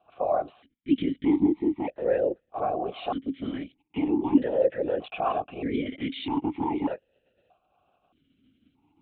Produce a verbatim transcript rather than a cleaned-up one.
forums, because businesses that grow grow with Shopify. Get a one dollar per month trial period at Shopify.